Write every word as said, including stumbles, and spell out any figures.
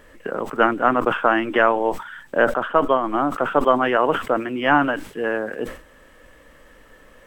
وخدان أنا بخاين جاو خخضانا خخضانا يارختا من يانت